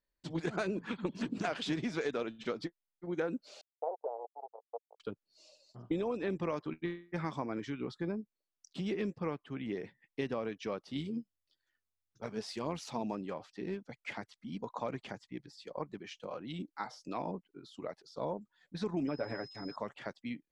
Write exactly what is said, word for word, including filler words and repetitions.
بودن، نقش‌ریز و اداره‌جاتی بودن. اینو اون امپراتوری هخامنشی رو درست کردن که یه امپراتوری اداره‌جاتی و بسیار سامان یافته و کتبی، با کار کتبی بسیار، نوشتاری، اسناد، صورت حساب، مثل رومی‌ها در حقیقت که همه کار کتبی